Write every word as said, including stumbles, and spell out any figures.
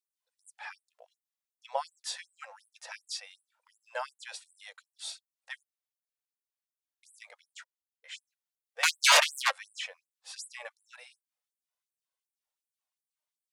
it's passable. The Model two and Robotaxi were not just vehicles. They were think about transportation. They were innovation, sustainability,